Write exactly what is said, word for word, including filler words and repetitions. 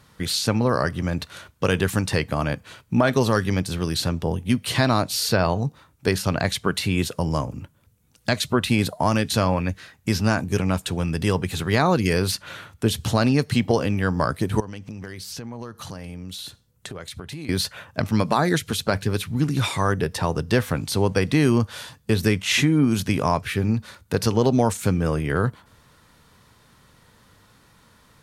similar argument, but a different take on it. Michael's argument is really simple. You cannot sell based on expertise alone. Expertise on its own is not good enough to win the deal, because the reality is there's plenty of people in your market who are making very similar claims to expertise. And from a buyer's perspective, it's really hard to tell the difference. So what they do is they choose the option that's a little more familiar,